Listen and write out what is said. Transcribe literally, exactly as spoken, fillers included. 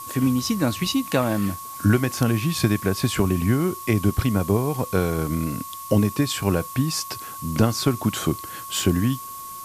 Féminicide d'un suicide quand même. Le médecin légiste s'est déplacé sur les lieux et de prime abord, euh, on était sur la piste d'un seul coup de feu. Celui